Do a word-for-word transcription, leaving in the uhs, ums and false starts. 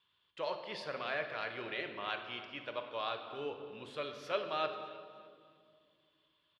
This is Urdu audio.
اسٹاک کی سرمایہ کاریوں نے مارکیٹ کی توقعات کو مسلسل مات